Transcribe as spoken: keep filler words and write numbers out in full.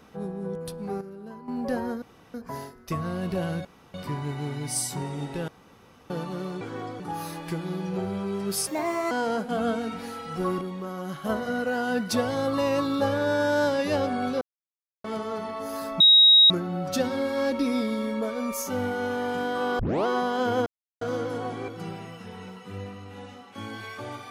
melanda, tiada kesudahan, kemusnahan bermaharajalela yang lemah menjadi mangsa.